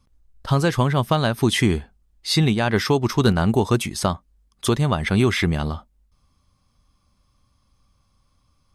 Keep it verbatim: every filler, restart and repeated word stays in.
躺在床上翻来覆去，心里压着说不出的难过和沮丧，昨天晚上又失眠了。